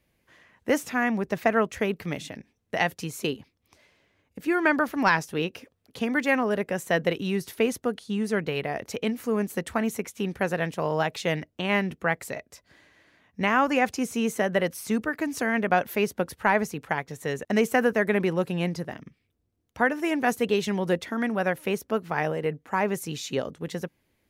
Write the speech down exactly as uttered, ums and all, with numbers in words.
This time with the Federal Trade Commission, the F T C. If you remember from last week, Cambridge Analytica said that it used Facebook user data to influence the twenty sixteen presidential election and Brexit. Now the F T C said that it's super concerned about Facebook's privacy practices, and they said that they're going to be looking into them. Part of the investigation will determine whether Facebook violated Privacy Shield, which is a